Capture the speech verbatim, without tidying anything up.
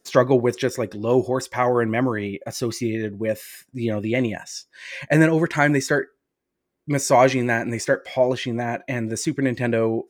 struggle with just like low horsepower and memory associated with, you know, the N E S. And then over time they start massaging that and they start polishing that. And the Super Nintendo